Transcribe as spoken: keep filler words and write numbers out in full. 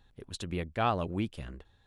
It was to be a gala weekend.